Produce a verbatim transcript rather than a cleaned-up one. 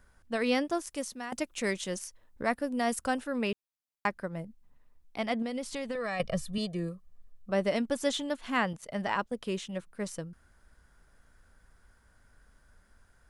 The Oriental Schismatic Churches recognize confirmation as a sacrament and administer the rite as we do, by the imposition of hands and the application of chrism.